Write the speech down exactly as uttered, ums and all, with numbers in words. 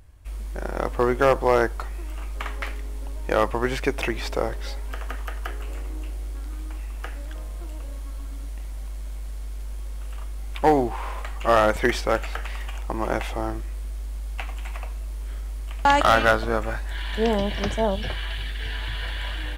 Uh, I'll probably grab like, yeah, I'll probably just get three stacks. Oh, alright, three stacks. I'm gonna F farm. Alright guys, we are back. Yeah, I can tell.